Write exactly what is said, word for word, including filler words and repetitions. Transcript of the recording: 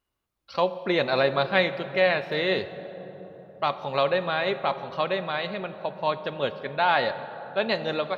เขาเปลี่ยนอะไรมาให้ก็แก้สิปรับของเราได้ไหมปรับของเขาได้ไหมให้มันพอๆจะเมิร์จกันได้อะแล้วเนี่ยเงินเราก็